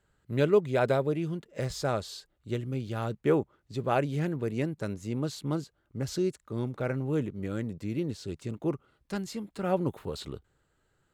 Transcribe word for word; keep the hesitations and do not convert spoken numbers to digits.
مےٚ لوٚگ یاداوری ہُند احساس ییٚلہ مےٚ یاد پیوٚو ز واریاہن ؤرین تنظیمس منٛز مےٚ سۭتۍ کٲم کرن وٲلۍ میٲنۍ دیرینہ سٲتھین کوٚر تنظیم ترٛاونک فٲصلہٕ۔